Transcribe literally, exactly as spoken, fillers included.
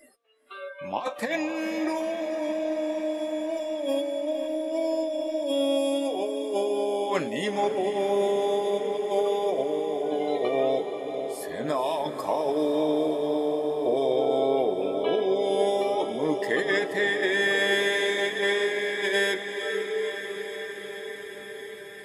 마텐루 니모 세나카오 무케테